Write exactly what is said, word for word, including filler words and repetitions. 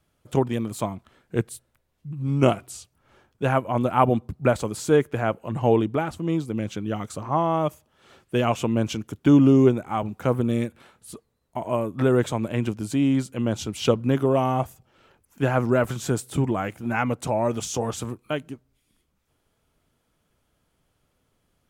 toward the end of the song. It's nuts. They have on the album Blessed Are the Sick, they have Unholy Blasphemies. They mention Yog-Sothoth. They also mention Cthulhu in the album Covenant. So, uh, lyrics on the Angel of Disease. It mentions Shub-Niggurath. They have references to like Namatar, the source of like.